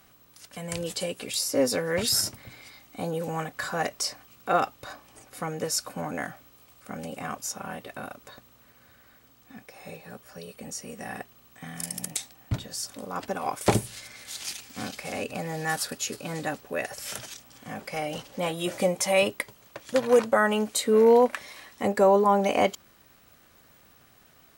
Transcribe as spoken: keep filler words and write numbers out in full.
And then you take your scissors and you want to cut up from this corner, from the outside up. Okay, hopefully you can see that. And just lop it off. Okay, and then that's what you end up with. Okay, now you can take the wood burning tool and go along the edge